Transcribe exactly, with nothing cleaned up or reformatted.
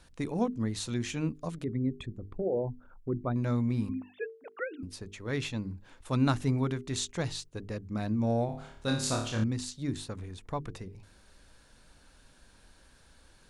The ordinary solution of giving it to the poor would by no means the situation, for nothing would have distressed the dead man more than such a misuse of his property.